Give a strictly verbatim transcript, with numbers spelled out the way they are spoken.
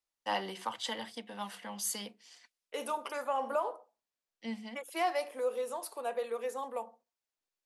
Tu les fortes chaleurs qui peuvent influencer. Et donc le vin blanc, Mmh. c'est fait avec le raisin, ce qu'on appelle le raisin blanc.